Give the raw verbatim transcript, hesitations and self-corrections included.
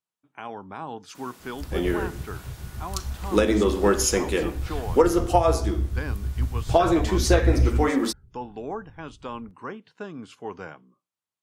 Our mouths were filled with laughter. Our letting those words sink in. What does a pause do? Then it was pausing two seconds before you. The Lord has done great things for them.